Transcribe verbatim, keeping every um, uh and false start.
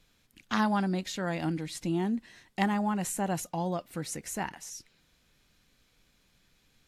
I want to make sure I understand, and I want to set us all up for success.